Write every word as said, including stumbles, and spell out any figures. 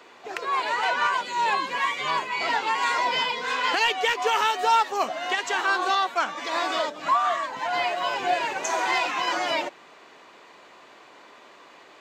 Hey, get your hands off her! Get your hands off her! Get your hands off her!